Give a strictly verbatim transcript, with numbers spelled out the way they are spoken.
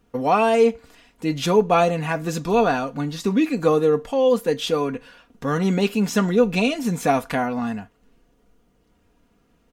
Why did Joe Biden have this blowout when just a week ago there were polls that showed Bernie making some real gains in South Carolina?